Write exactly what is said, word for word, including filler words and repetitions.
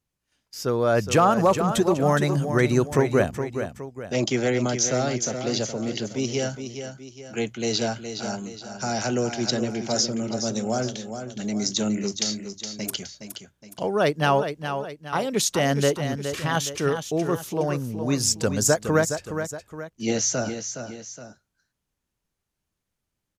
So, uh, John, uh, welcome John, to the welcome Warning, to the Warning Radio, Radio program. program. Thank you very Thank much, you very sir. Much, it's a pleasure it's for me to be here. here. Great pleasure. Um, hi, hello to each and every person all over the world. My name is John Luke. Thank you. Thank you. All right. Now, all right, now, I understand, I understand that you pastor Overflowing, Overflowing Wisdom. Is that correct? Is that correct? Yes, sir. Yes, sir. Yes, sir.